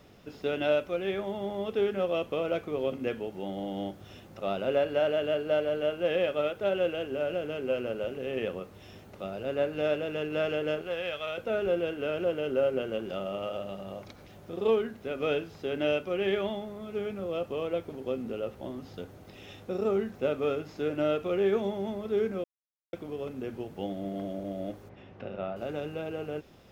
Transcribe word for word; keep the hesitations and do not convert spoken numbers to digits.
Ce Napoléon, tu n'auras pas la couronne des Bourbons. Tra-la-la-la-la-la-la-la-la-la-la, tra-la-la-la-la-la-la-la-la-la, tra-la-la-la-la-la-la-la-la-la, tra-la-la-la-la-la-la-la-la. Roule ta bosse, Napoléon, tu n'auras pas la couronne de la France. Roule ta bosse, Napoléon, tu n'auras pas la couronne des Bourbons. Tra-la-la-la-la-la.